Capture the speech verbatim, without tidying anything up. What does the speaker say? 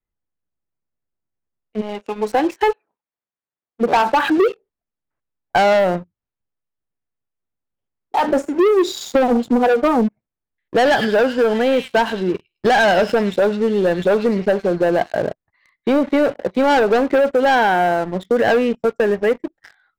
آآ في مسلسل؟ بتاع صاحبي؟ آه. لأ بس دي مش مش مهرجان. لا، لأ مش قصدي أغنية صاحبي، لأ أصلًا مش قصدي ال مش قصدي المسلسل ده لأ، لأ. في في في مهرجان كده طلع مشهور أوي الفترة اللي فاتت